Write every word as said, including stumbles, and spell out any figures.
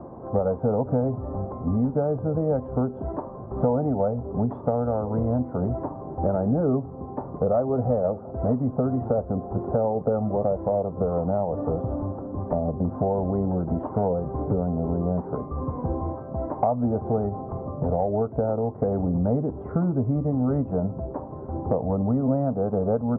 But I said, okay, you guys are the experts. So anyway, we start our re-entry, and I knew that I would have maybe thirty seconds to tell them what I thought of their analysis uh, before we were destroyed during the re-entry. Obviously, it all worked out okay. We made it through the heating region, but when we landed at Edwards